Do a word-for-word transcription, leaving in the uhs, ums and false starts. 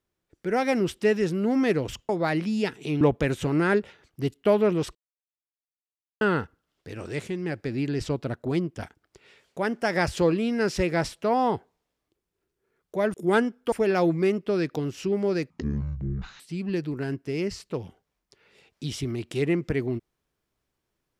Pero hagan ustedes números, ¿cómo valía en lo personal de todos los... Ah, pero déjenme a pedirles otra cuenta. ¿Cuánta gasolina se gastó? ¿Cuál, ¿Cuánto fue el aumento de consumo de combustible durante esto? Y si me quieren preguntar,